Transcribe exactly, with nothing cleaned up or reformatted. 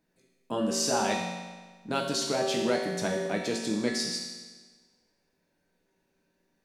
On the side, not the scratching record type, I just do mixes.